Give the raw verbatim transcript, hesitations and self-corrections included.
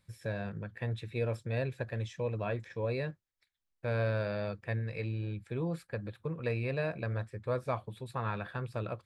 بس ما كانش فيه راس مال، فكان الشغل ضعيف شوية. فكان الفلوس كانت بتكون قليلة لما تتوزع خصوصا على خمسة لأكتر